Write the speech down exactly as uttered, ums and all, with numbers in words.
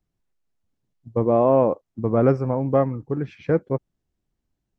ببقى اه ببقى لازم اقوم بقى من كل الشاشات.